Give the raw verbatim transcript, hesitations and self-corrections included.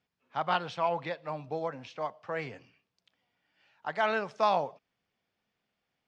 How about us all getting on board and start praying? I got a little thought.